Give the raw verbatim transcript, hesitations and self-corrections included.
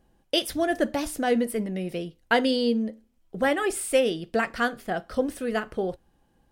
It's one of the best moments in the movie. I mean, when I see Black Panther come through that portal,